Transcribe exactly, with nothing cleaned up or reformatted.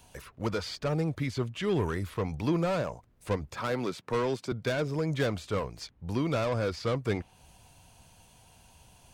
with a stunning piece of jewelry from Blue Nile. From timeless pearls to dazzling gemstones, Blue Nile has something